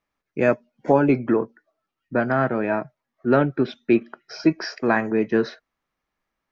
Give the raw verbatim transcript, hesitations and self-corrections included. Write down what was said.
A polyglot, Benaroya learned to speak six languages.